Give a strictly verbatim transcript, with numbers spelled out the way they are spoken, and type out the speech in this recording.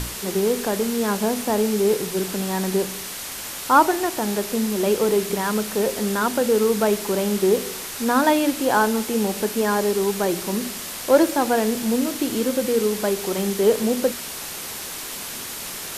அது கடுமையாக சரிந்து விற்பனையானது. ஆபரண தங்கத்தின் விலை ஒரு கிராமுக்கு நாற்பது ரூபாய் குறைந்து நாலாயிரத்தி அறுநூற்றி முப்பத்தி ஆறு ரூபாய்க்கும், ஒரு சவரன் முன்னூற்றி இருபது ரூபாய் குறைந்து முப்பத்தி